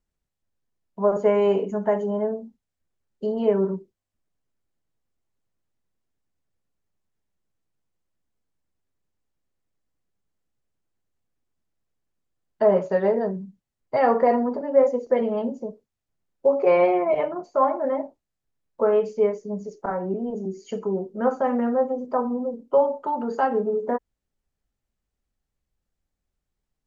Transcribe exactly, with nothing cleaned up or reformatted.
Você juntar dinheiro em euro. É, isso é verdade. É, eu quero muito viver essa experiência, porque é meu sonho, né? Conhecer, assim, esses países. Tipo, meu sonho mesmo é visitar o mundo todo, tudo, sabe? Visitar